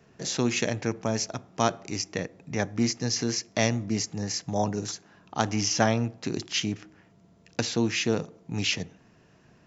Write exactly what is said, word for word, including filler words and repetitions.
the social enterprise apart is that their businesses and business models are designed to achieve a social mission